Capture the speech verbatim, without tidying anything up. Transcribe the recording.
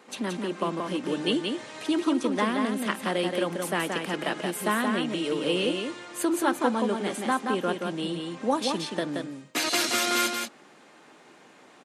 ឆ្នាំពីរពាន់ម្ភៃបួននេះខ្ញុំហ៊ុនចិន្តានិងសហការីក្រុមផ្សាយជាកាមេរ៉ាភាសានៃ វី អូ เอ សូមស្វាគមន៍លោកអ្នកស្ដាប់ពីរដ្ឋធានី Washington